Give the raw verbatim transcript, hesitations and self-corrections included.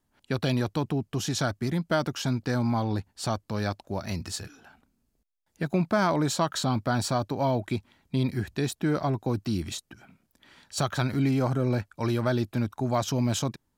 joten jo totuttu sisäpiirin päätöksenteon malli saattoi jatkua entisellään. Ja kun pää oli Saksaan päin saatu auki, niin yhteistyö alkoi tiivistyä. Saksan ylijohdolle oli jo välittynyt kuva Suomen soti-